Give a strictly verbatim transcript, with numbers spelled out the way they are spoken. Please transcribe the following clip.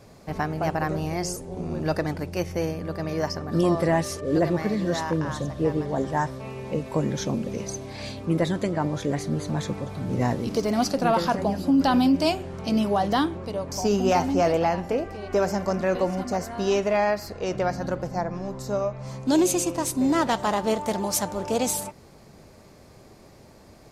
La familia para mí es lo que me enriquece, lo que me ayuda a ser mejor. Mientras las mujeres no estemos en pie de igualdad eh, con los hombres, mientras no tengamos las mismas oportunidades. Y que tenemos que trabajar conjuntamente en igualdad, pero sigue hacia adelante, te vas a encontrar con muchas piedras, eh, te vas a tropezar mucho. No necesitas nada para verte hermosa porque eres